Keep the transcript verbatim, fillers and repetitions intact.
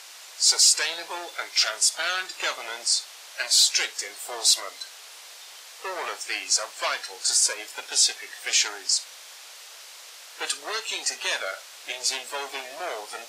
sustainable and transparent governance, and strict enforcement. All of these are vital to save the Pacific fisheries. But working together means involving more than